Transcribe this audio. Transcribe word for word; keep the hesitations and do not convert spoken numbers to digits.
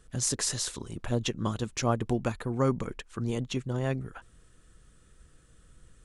as successfully Paget might have tried to pull back a rowboat from the edge of Niagara.